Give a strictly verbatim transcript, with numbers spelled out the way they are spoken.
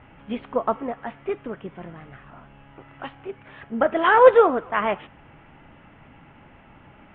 जिसको अपने अस्तित्व की परवाह ना हो। अस्तित्व बदलाव जो होता है